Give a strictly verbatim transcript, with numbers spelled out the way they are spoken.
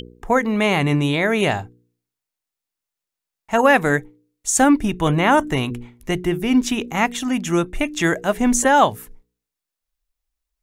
important man in the area. However, some people now think that Da Vinci actually drew a picture of himself.